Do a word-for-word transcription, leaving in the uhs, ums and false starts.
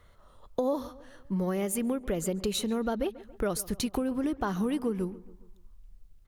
অহ! মই আজি মোৰ প্ৰেজেণ্টেশ্যনৰ বাবে প্ৰস্তুতি কৰিবলৈ পাহৰি গ'লোঁ।